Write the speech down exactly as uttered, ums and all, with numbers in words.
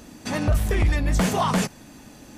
and the feeling is fucked.